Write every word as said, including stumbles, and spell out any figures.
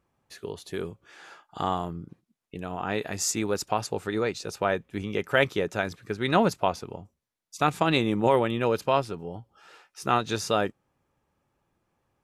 schools too. Um, you know, I, I see what's possible for U H. That's why we can get cranky at times, because we know it's possible. It's not funny anymore when you know it's possible. It's not just like,